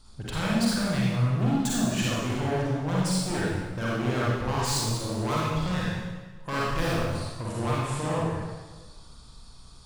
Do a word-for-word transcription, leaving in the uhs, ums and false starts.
The time is coming when we too shall behold in one spirit that we are blossoms of one plant, or petals of one flower.